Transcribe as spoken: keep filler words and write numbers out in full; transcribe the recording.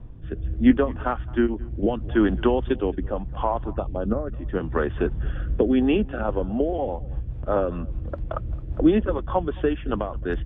You don't have to want to endorse it or become part of that minority to embrace it, but we need to have a more, um, we need to have a conversation about this